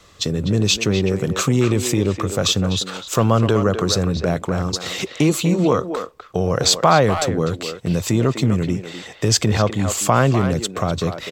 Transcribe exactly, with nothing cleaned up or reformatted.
and administrative and creative theater professionals from underrepresented backgrounds. If you work or aspire to work in the theater community, this can help you find your next project